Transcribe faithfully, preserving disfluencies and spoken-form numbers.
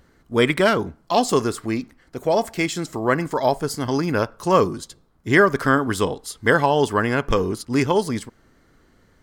Way to go! Also this week, the qualifications for running for office in Helena closed. Here are the current results. Mayor Hall is running unopposed. Lee Hosley's